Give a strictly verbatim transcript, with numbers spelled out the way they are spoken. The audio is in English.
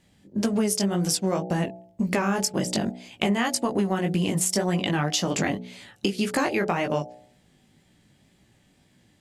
the wisdom of this world, but God's wisdom. And that's what we want to be instilling in our children. If you've got your Bible,